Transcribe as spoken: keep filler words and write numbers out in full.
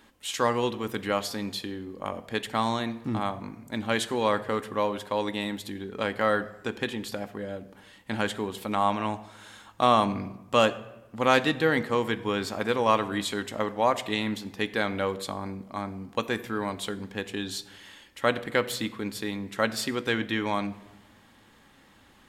struggled with adjusting to uh, pitch calling. Mm-hmm. Um, in high school, our coach would always call the games due to like our the pitching staff we had in high school was phenomenal. Um, but what I did during COVID was I did a lot of research. I would watch games and take down notes on on what they threw on certain pitches. Tried to pick up sequencing. Tried to see what they would do on